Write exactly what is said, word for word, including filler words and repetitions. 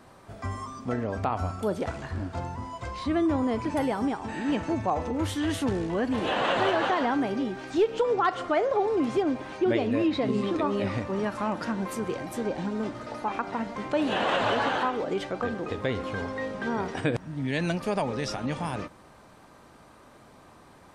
温柔大方。过奖了。嗯 十分钟呢，这才两秒，你也不饱读诗书啊你！温柔善良美丽，集中华传统女性优点于一身，是吧？回家好好看看字典，字典上都夸夸不背，尤其夸我的词儿更多。得背是吧？嗯。女人能做到我这三句话的，